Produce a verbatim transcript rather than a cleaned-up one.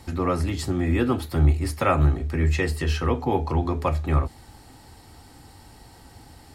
между различными ведомствами и странами при участии широкого круга партнеров.